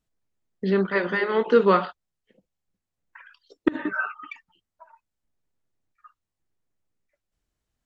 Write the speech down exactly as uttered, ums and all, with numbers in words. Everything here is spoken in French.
J'aimerais vraiment te voir.